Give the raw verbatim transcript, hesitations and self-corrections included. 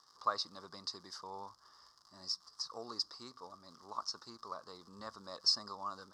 place you'd never been to before. And it's, it's all these people. I mean, lots of people out there. You've never met a single one of them.